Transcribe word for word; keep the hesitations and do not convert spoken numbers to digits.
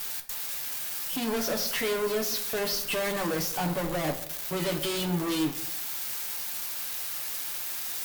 He was Australia's first journalist on the web with a game wave.